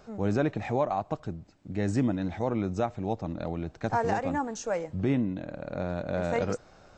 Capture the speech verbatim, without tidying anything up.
ولذلك الحوار اعتقد جازما ان الحوار اللي اتذاع في الوطن او اللي اتكتب في الوطن من شوية بين